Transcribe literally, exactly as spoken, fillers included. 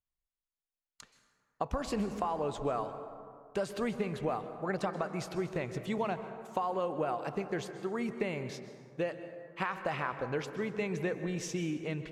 A person who follows well does three things well. We're going to talk about these three things. If you want to follow well, I think there's three things that have to happen. There's three things that we see in people.